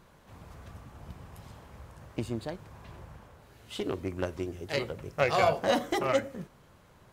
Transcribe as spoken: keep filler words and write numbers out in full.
Is inside? See no big blood thing here. It's hey. not a big. Okay. Oh. All right.